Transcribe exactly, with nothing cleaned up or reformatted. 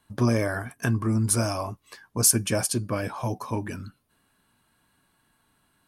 Blair and Brunzell was suggested by Hulk Hogan.